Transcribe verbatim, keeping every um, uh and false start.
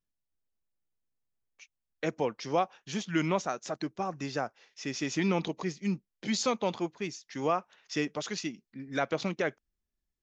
Apple, tu vois, juste le nom, ça, ça te parle déjà. C'est, c'est, c'est une entreprise, une puissante entreprise, tu vois. C'est parce que c'est la personne qui a